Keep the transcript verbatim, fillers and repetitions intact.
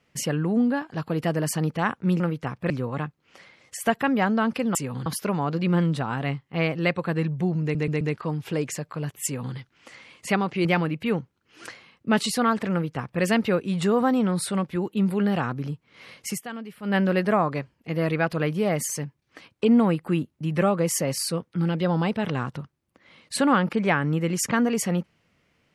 si allunga, la qualità della sanità, mille novità per gli ora. Sta cambiando anche il nostro modo di mangiare. È l'epoca del boom dei, dei, dei cornflakes a colazione. Siamo più, vediamo di più. Ma ci sono altre novità. Per esempio, i giovani non sono più invulnerabili. Si stanno diffondendo le droghe ed è arrivato l'AIDS. E noi qui di droga e sesso non abbiamo mai parlato. Sono anche gli anni degli scandali sanitari